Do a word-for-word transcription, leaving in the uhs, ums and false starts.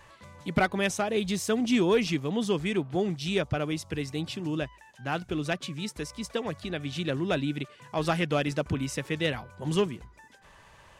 E para começar a edição de hoje, vamos ouvir o bom dia para o ex-presidente Lula, dado pelos ativistas que estão aqui na Vigília Lula Livre, aos arredores da Polícia Federal. Vamos ouvir.